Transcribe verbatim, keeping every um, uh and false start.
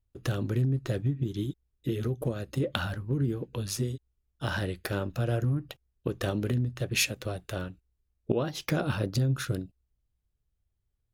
otambure emitabi ebiri reero okwate ahari buryo oze ahari Kampala road otambure emitabi eshatu ataano. Wahika aha junction